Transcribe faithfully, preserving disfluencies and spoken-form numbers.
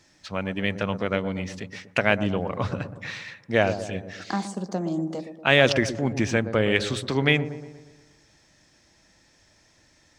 Insomma, ne diventano protagonisti tra di loro. Grazie. Assolutamente. Hai altri spunti sempre su strumenti